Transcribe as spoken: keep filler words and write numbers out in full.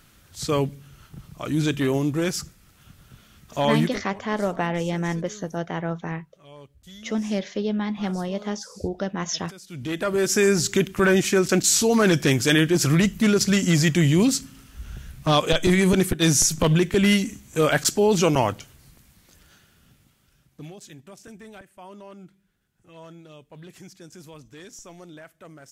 So uh, use at your own risk. رنگ خطر را برای من به صدا درآورد چون حرفه من حمایت از حقوق مصرف access to databases, get credentials and so many things and it is ridiculously easy to use uh, even if it is publicly uh, exposed or not. The most interesting thing I found on on uh, public instances was this. Someone left a message